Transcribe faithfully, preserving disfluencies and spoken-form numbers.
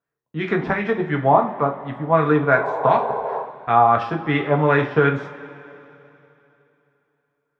You can change it if you want, but if you want to leave it at stock, uh, should be emulations